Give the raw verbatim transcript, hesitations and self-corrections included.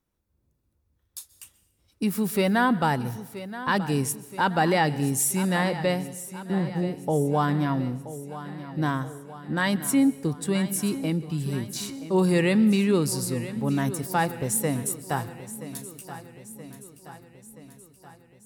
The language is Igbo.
Ifufe n'abalị abalị a ga-esi n'ebe ugwu ọwụwa anyanwụ na nineteen to twenty milimita. Ohere mmiri ozuzo bụ ninety-five percent taa.